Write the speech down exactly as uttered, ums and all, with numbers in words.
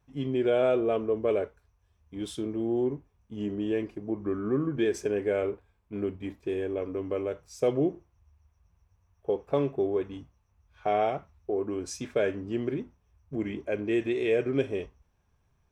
innira lamɗo mbalak Youssou Ndour yimi yanke ɓurɗo lollude e Sénégal noddirte lamɗo mbalak sabu ko kanko waɗi ha oɗo sifa jimri ɓuri andede e aduna he